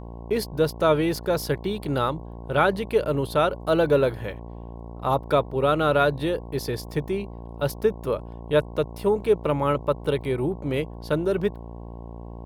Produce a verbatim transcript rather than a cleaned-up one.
इस दस्तावेज़ का सटीक नाम राज्य के अनुसार अलग-अलग है। आपका पुराना राज्य इसे स्थिति, अस्तित्व या तथ्यों के प्रमाण पत्र के रूप में संदर्भित